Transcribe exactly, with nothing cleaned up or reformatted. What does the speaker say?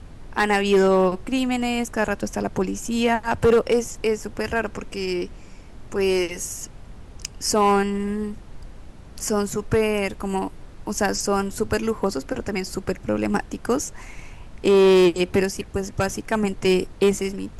han habido crímenes, cada rato está la policía, pero es es súper raro porque pues son son súper como, o sea, son súper lujosos, pero también súper problemáticos, eh, pero sí, pues básicamente ese es mi